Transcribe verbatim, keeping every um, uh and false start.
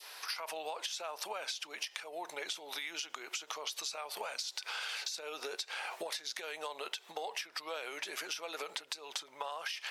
TravelWatch Southwest, which coordinates all the user groups across the Southwest, so that what is going on at Morchard Road, if it's relevant to Dilton Marsh,